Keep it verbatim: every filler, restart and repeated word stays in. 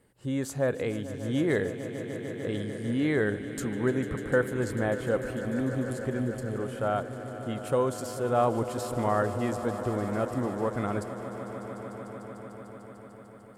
He has had a year, a year to really prepare for this matchup. He knew he was getting the title shot. He chose to sit out, which is smart. He has been doing nothing but working on his